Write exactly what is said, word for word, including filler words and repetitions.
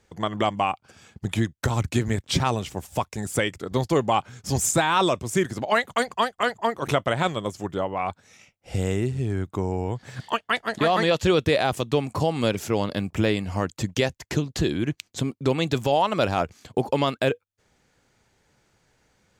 Att man ibland bara, men gud, God give me a challenge for fucking sake. De står ju bara som sälar på cirkus och, bara, oink, oink, oink, oink, och klappar i händerna så fort jag bara, hej Hugo. Oink, oink, oink, ja, men jag tror att det är för att de kommer från en plain hard to get-kultur. Som, de är inte vana med det här. Och om man är